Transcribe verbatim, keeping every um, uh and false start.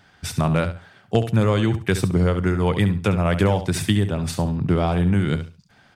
lyssnande. Och när du har gjort det så behöver du då inte den här gratisfeeden som du är i nu.